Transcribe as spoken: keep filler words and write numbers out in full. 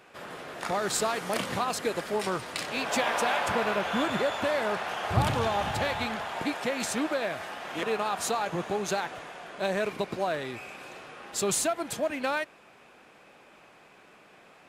Far side, Mike Koska, the former Ajax Axeman, and a good hit there. Komarov tagging P K Subban. Get in offside with Bozak ahead of the play. So seven twenty-nine.